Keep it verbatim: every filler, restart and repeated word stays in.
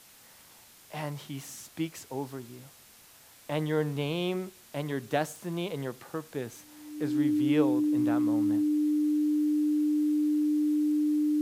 And he speaks over you. And your name and your destiny and your purpose is revealed in that moment.